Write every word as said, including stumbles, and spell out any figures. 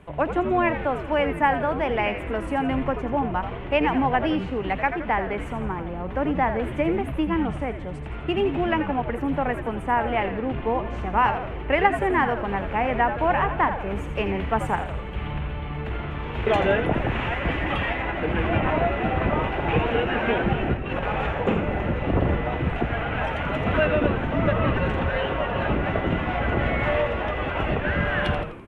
Ocho muertos fue el saldo de la explosión de un coche bomba en Mogadishu, la capital de Somalia. Autoridades ya investigan los hechos y vinculan como presunto responsable al grupo Shabab, relacionado con Al-Qaeda por ataques en el pasado.